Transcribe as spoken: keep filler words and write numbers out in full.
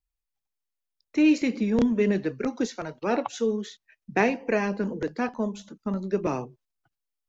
Tiisdeitejûn binne de brûkers fan it doarpshûs bypraten oer de takomst fan it gebou.